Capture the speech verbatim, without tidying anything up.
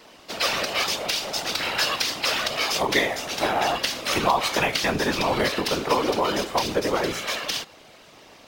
Okay, uh, we lost connection. There is no way to control the volume from the device.